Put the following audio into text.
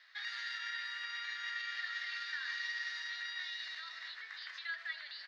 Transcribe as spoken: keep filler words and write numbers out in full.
審査委員の水木一郎さんより